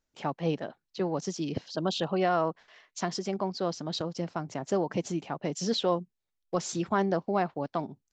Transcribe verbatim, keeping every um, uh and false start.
调配的，就我自己什么时候要长时间工作，什么时候间放假，这我可以自己调配。只是说我喜欢的户外活动